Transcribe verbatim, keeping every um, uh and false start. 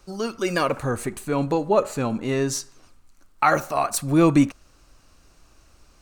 absolutely not a perfect film, but what film is? Our thoughts will be